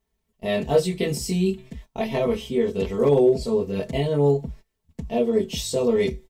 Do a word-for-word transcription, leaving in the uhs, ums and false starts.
And as you can see, I have here the row, so the annual average salary